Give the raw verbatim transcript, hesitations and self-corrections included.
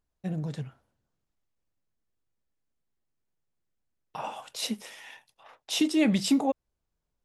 되는 거잖아. 아, 치, 치즈에 미친 거